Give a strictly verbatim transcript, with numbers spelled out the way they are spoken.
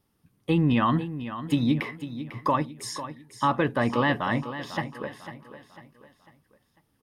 Einion, Dug, Goets, Aberdaugleddau, Lletchwith.